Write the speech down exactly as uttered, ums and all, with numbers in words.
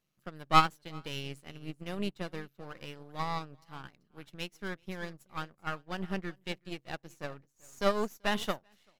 from the Boston days, and we've known each other for a long time, which makes her appearance on our one hundred fiftieth episode so special.